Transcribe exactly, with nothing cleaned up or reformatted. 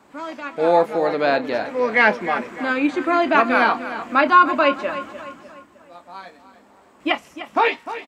Probably back out. Or for the bad guy. A little gas money. No, you should probably back out. out. My dog will bite you. Yes, yes. Hey! Hey!